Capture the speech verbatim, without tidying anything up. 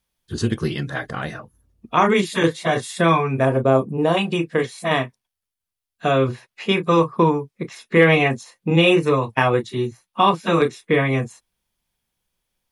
specifically impact eye health? Our research has shown that about ninety percent of people who experience nasal allergies also experience